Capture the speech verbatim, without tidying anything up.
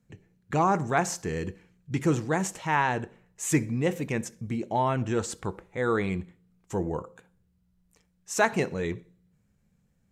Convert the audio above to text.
God rested because rest had significance beyond just preparing for work. Secondly,